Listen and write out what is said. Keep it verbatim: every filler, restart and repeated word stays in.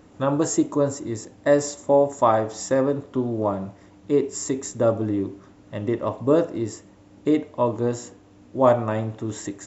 Number sequence is S four five seven two one eight six W and date of birth is eight August one nine two six.